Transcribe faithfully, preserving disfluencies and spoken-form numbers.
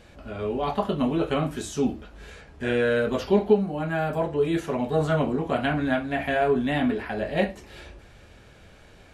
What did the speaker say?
واعتقد موجوده كمان في السوق. أه بشكركم، وانا برضو ايه في رمضان زي ما بقول لكم هنعمل نحاول نعمل حلقات